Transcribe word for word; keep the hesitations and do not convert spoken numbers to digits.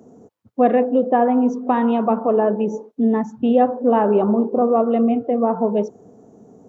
Fue reclutada en Hispania bajo la dinastía Flavia, muy probablemente bajo Vespasiano.